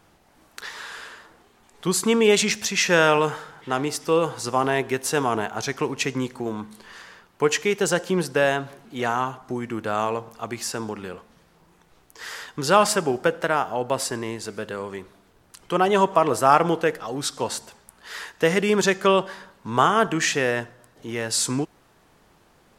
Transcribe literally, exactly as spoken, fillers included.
Tu s nimi Ježíš přišel na místo zvané Getsemane a řekl učedníkům: počkejte zatím zde, já půjdu dál, abych se modlil. Vzal sebou Petra a oba syny Zebedeovi. To na něho padl zármutek a úzkost. Tehdy jim řekl: má duše je smutná